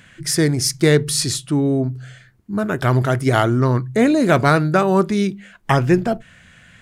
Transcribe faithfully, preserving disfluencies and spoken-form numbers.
ξένοι σκέψεις του, μα να κάνω κάτι άλλο. Έλεγα πάντα ότι αν δεν τα